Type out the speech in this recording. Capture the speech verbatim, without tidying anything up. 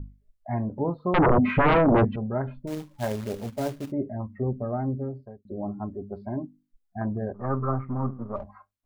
And also when showing that your brush tool has the opacity and flow parameters set to one hundred percent and the airbrush mode is off.